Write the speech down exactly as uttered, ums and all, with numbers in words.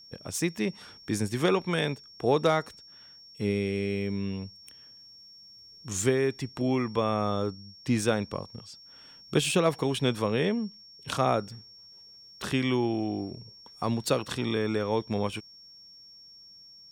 עשיתי, Business Development, Product, וטיפול ב-Design Partners. באיזשהו שלב קרו שני דברים, אחד, התחילו, המוצר התחיל להיראות כמו משהו